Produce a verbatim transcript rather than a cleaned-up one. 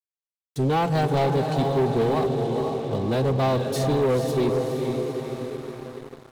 Do not have all the people go up, but let about two or three